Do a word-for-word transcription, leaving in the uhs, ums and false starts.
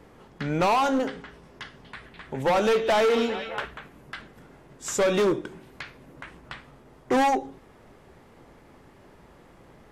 non volatile solute to